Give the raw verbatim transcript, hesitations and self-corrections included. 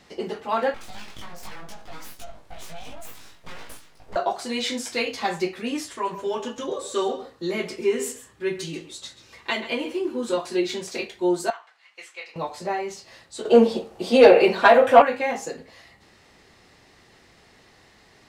In the product, the oxidation state has decreased from four to two, so lead is reduced. And anything whose oxidation state goes up is getting oxidized. So in he here in hydrochloric acid,